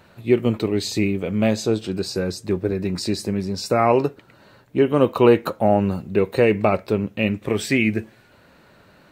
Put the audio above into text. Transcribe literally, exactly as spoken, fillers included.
you're going to receive a message that says the operating system is installed. You're going to click on the OK button and proceed.